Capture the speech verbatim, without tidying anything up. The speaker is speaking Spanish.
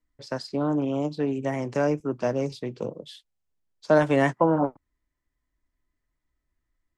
conversación y eso, y la gente va a disfrutar eso y todo eso. O sea, al final es como